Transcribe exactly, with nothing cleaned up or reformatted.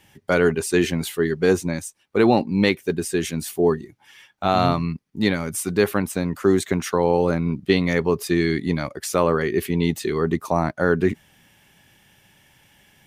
better decisions for your business, but it won't make the decisions for you. Um, you know, it's the difference in cruise control and being able to, you know, accelerate if you need to, or decline or de-